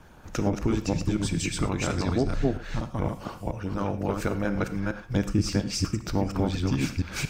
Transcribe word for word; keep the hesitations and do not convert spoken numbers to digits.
Justement positif dioxyde égale zéro. Alors, en général, on pourrait faire même mettre ici strictement positif.